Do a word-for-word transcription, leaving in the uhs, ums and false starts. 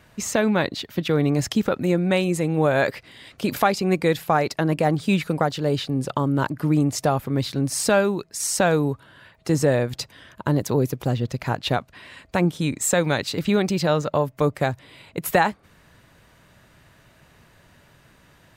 so much for joining us. Keep up the amazing work. Keep fighting the good fight. And again, huge congratulations on that Green Star from Michelin. So, so deserved. And it's always a pleasure to catch up. Thank you so much. If you want details of Bokeh, it's there.